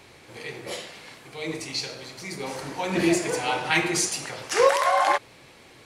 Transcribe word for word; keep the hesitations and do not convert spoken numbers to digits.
Anyway, you're buying the t-shirt, would you please welcome on the bass guitar, Angus Tika.